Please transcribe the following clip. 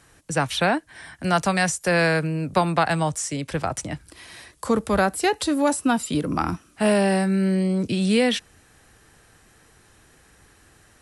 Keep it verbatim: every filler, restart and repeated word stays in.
zawsze, natomiast bomba emocji prywatnie. Korporacja czy własna firma? Um, jeż...